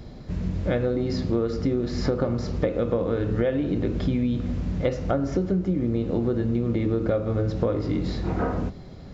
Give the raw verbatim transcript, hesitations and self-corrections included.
Analysts were still circumspect about a rally in the kiwi as uncertainty remained over the new Labour government's policies